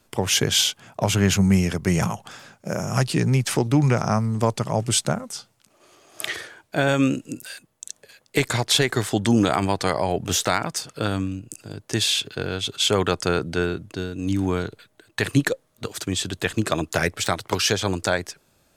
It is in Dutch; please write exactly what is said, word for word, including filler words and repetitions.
proces als resumeren bij jou? Uh, had je niet voldoende aan wat er al bestaat? Um, ik had zeker voldoende aan wat er al bestaat. Um, het is uh, zo dat de, de, de nieuwe techniek, of tenminste de techniek al een tijd bestaat, het proces al een tijd